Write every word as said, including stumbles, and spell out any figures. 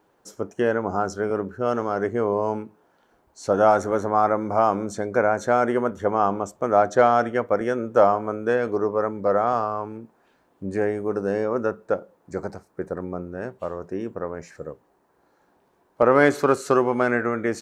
स्पत्ये नमः श्रीगुरुभ्यो नमः हरिः ओं सदाशिवसमारम्भां शङ्कराचार्यमध्यमाम् अस्मदाचार्यपर्यन्तां वन्दे गुरुपरम्परां जय गुरुदेव दत्त जगतः पितरं वन्दे पार्वती परमेश्वरं परमेश्वर स्वरूपమైనటువంటి